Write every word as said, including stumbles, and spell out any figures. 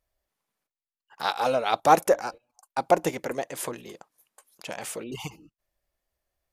A- allora, a parte, a, a parte che per me è follia, cioè è follia.